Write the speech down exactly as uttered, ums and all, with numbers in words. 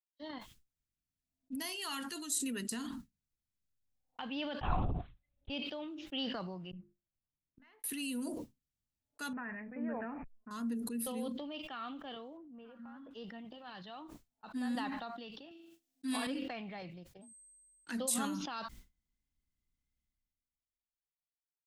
है। नहीं, और तो कुछ नहीं बचा। अब ये बताओ कि तुम फ्री कब होगे? मैं फ्री हूँ। कब आ रहा है तुम बताओ। हाँ बिल्कुल फ्री तो हूँ। तुम एक काम करो, मेरे पास एक घंटे में आ जाओ अपना लैपटॉप लेके और एक पेन ड्राइव लेके। तो अच्छा हम साथ